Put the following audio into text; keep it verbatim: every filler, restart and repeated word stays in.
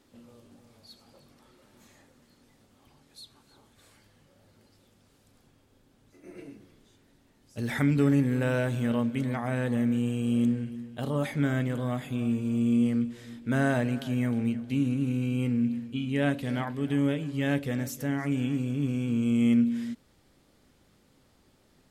الحمد لله رب العالمين الرحمن الرحيم مالك يوم الدين إياك نعبد وإياك نستعين